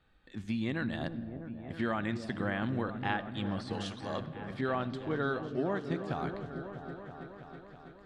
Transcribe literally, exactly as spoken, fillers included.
The internet. If you're on Instagram, we're at Emo Social Club. If you're on Twitter or TikTok,